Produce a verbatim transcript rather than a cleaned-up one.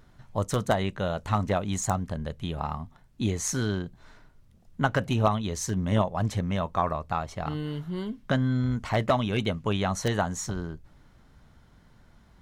我住在一个汤叫伊三等的地方，也是那个地方也是没有完全没有高楼大厦，嗯哼，跟台东有一点不一样，虽然是